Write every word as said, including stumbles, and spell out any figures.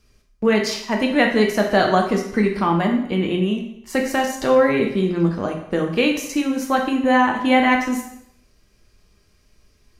Which I think we have to accept that luck is pretty common in any success story. If you even look at like Bill Gates, he was lucky that he had access